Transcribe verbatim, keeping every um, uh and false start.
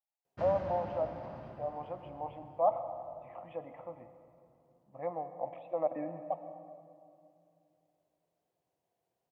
Immangeable. C'était immangeable, j'ai mangé une part, j'ai cru que j'allais crever. Vraiment. En plus, il en avait une part.